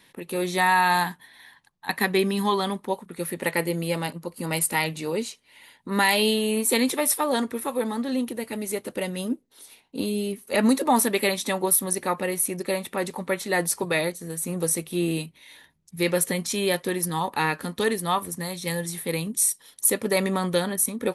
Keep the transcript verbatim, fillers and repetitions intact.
porque eu já acabei me enrolando um pouco, porque eu fui pra academia ma- um pouquinho mais tarde hoje. Mas se a gente vai se falando, por favor, manda o link da camiseta pra mim. E é muito bom saber que a gente tem um gosto musical parecido, que a gente pode compartilhar descobertas, assim, você que vê bastante atores novos, cantores novos, né, gêneros diferentes. Se você puder me mandando, assim, pra eu